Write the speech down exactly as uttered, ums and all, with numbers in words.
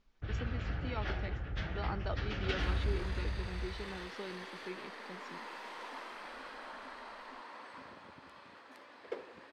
The simplicity of the text will undoubtedly be a virtue in the implementation and also in its sustained efficacy.